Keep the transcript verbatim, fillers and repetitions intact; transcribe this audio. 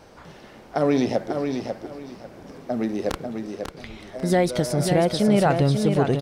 I'm really happy. I'm really happy. I'm really happy. I'm really happy. I'm really happy. За искренность радуемся будущему.